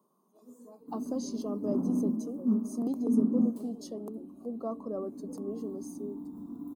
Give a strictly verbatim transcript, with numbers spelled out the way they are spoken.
Afashe ijambo yagize ati “Sinigeze mbona ubwicanyi nk'ubwakorewe Abatutsi muri Jenoside.